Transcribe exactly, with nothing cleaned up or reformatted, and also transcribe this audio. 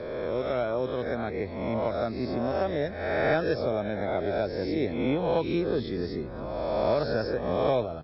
Otra, otro tema que es importantísimo también, que antes solamente en Capital se hacía, y un poquito en Chilecito, ahora se hace en toda la